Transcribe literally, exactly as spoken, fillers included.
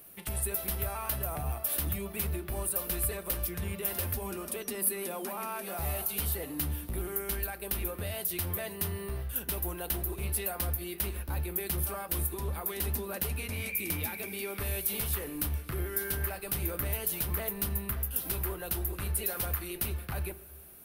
Giuseppe Yada, you be the boss of the seven, you lead and they follow. Tete say a wada magician, girl, I can be your magic man. No gonna go eat it, I'm a baby. I can make your troubles go away. The cool, I dig it. I can be your magician, girl, I can be your magic man. No gonna go eat it, I'm a baby. I can.